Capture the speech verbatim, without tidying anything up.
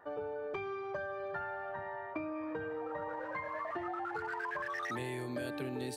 Meio metro nesse